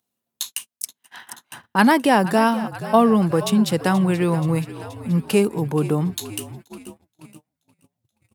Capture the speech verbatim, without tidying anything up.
anaghị aga ọrụ ụbọchị ncheta nnwere onwe nke obodo m.